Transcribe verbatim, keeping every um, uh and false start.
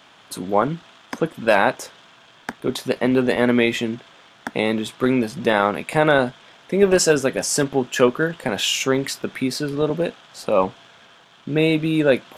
It's one. Click that. Go to the end of the animation and just bring this down. It kind of, think of this as like a simple choker, kind of shrinks the pieces a little bit. So maybe like